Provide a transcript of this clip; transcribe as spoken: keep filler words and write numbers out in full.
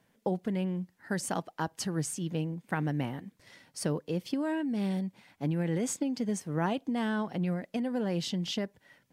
opening herself up to receiving from a man. So if you are a man and you are listening to this right now and you are in a relationship,